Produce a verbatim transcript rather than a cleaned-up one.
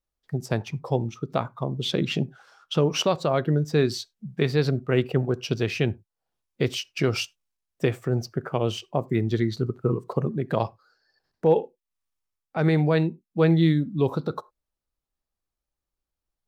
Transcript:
contention comes with that conversation. So Slott's argument is this isn't breaking with tradition. It's just different because of the injuries Liverpool have currently got. But I mean, when when you look at the